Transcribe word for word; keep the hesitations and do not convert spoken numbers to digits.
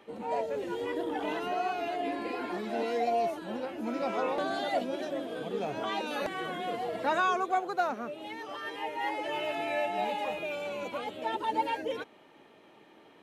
কাকা আলু কম কত